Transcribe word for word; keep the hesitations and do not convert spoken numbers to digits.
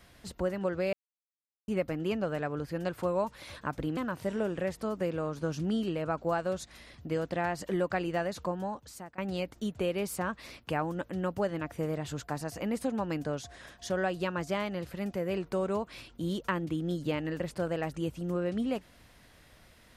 pueden volver, y dependiendo de la evolución del fuego, a primero hacerlo el resto de los dos mil evacuados de otras localidades como Sacanyet y Teresa, que aún no pueden acceder a sus casas. En estos momentos solo hay llamas ya en el Frente del Toro y Andinilla. En el resto de las diecinueve mil